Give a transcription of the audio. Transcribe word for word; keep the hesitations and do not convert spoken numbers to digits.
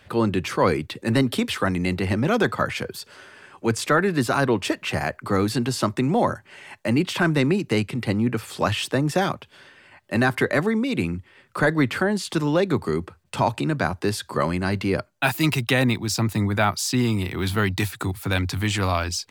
in Detroit and then keeps running into him at other car shows. What started as idle chit-chat grows into something more, and each time they meet, they continue to flesh things out. And after every meeting, Craig returns to the Lego group talking about this growing idea. I think, again, it was something without seeing it, it was very difficult for them to visualize.